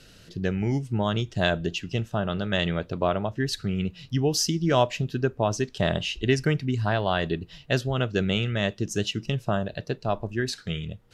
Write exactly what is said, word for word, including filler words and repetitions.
To the Move Money tab that you can find on the menu at the bottom of your screen, you will see the option to deposit cash. It is going to be highlighted as one of the main methods that you can find at the top of your screen.